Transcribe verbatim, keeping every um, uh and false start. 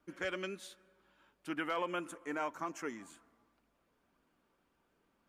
impediments to development in our countries.